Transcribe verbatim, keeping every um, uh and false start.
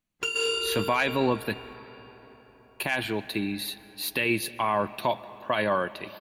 Survival of the casualties stays our top priority.